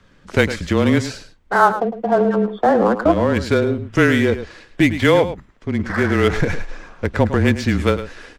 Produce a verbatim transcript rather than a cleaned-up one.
Thanks for joining us. Uh, thanks for having me on the show, Michael. No worries. Uh, very uh, big job putting together a, a comprehensive uh,